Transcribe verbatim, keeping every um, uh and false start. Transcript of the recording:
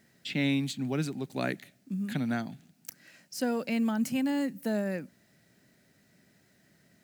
changed, and what does it look like mm-hmm. kind of now? So in Montana, the